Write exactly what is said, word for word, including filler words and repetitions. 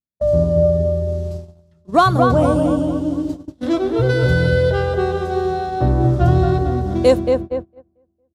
Run away. If, if, if, if.